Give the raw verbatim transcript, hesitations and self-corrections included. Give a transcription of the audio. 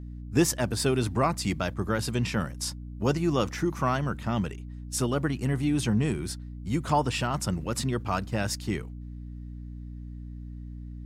This episode is brought to you by Progressive Insurance. Whether you love true crime or comedy, celebrity interviews or news, you call the shots on what's in your podcast queue.